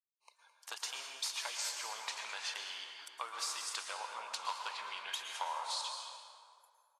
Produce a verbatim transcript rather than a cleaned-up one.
The team's Chase Joint Committee oversees development of the community forest.